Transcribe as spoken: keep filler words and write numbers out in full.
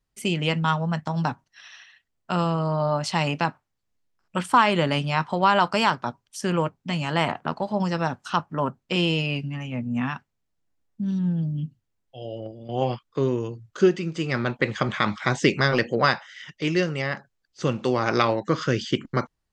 ซีเรียสมากว่ามันต้องแบบเออใช้แบบรถไฟหรืออะไรเงี้ยเพราะว่าเราก็อยากแบบซื้อรถอย่างเงี้ยแหละเราก็คงจะแบบขับรถเองอะไรอย่างเงี้ยอืมอ๋อเออคือจริงๆอ่ะมันเป็นคำถามคลาสสิกมากเลยเพราะว่าไอ้เรื่องเนี้ยส่วนตัวเราก็เคยคิดมา